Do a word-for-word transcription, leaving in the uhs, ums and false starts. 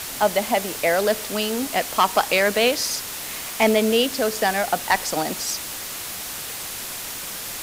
of the Heavy Airlift Wing at Papa Air Base, and the NATO Center of Excellence